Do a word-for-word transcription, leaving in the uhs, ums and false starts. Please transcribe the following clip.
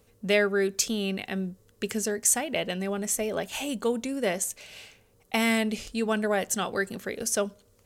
their routine and because they're excited and they want to say like, hey, go do this. And you wonder why it's not working for you. So